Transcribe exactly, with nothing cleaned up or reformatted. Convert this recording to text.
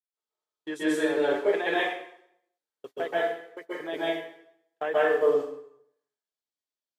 Is in a quick connect, the quick connect type of